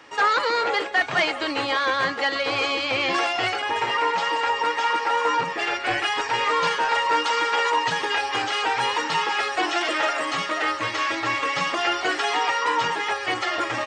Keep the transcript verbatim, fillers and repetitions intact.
दुनिया जले